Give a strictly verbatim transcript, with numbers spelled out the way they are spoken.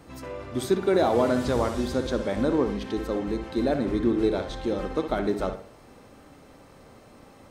दुसरीकडे आव्हाडांच्या वाढदिवसाच्या बॅनरवर निष्ठेचा उल्लेख केल्याने वेगवेगळे राजकीय अर्थ काढले जात